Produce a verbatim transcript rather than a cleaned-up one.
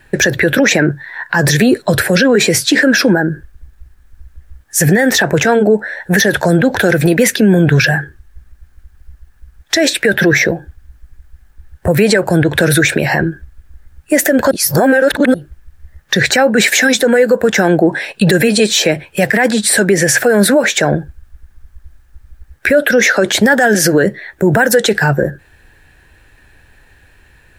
przed Piotrusiem, a drzwi otworzyły się z cichym szumem. Z wnętrza pociągu wyszedł konduktor w niebieskim mundurze. Cześć, Piotrusiu, powiedział konduktor z uśmiechem. Jestem konduktorem. Czy chciałbyś wsiąść do mojego pociągu i dowiedzieć się, jak radzić sobie ze swoją złością? Piotruś, choć nadal zły, był bardzo ciekawy.